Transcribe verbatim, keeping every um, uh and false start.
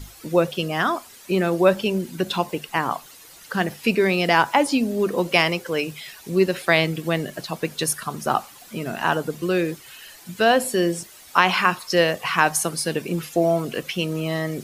working out, you know, working the topic out, kind of figuring it out as you would organically with a friend when a topic just comes up, you know, out of the blue, versus I have to have some sort of informed opinion,